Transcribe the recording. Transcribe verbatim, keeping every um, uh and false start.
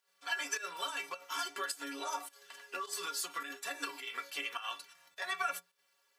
Many didn't like, but I personally loved. There was also the Super Nintendo game that came out, and even if